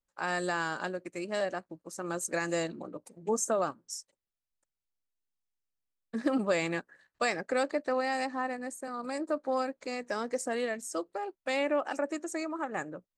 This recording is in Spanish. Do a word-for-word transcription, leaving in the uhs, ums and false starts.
a, la, a lo que te dije de la pupusa más grande del mundo. Con gusto vamos. Bueno, bueno, creo que te voy a dejar en este momento porque tengo que salir al súper, pero al ratito seguimos hablando.